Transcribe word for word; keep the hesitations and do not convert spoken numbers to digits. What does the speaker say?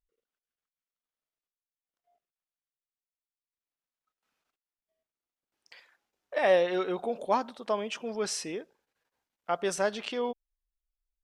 É, eu, eu concordo totalmente com você, apesar de que eu